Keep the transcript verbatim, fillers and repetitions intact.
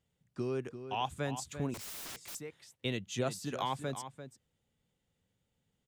good, good offense, twenty-sixth in adjusted, adjusted offense. offense.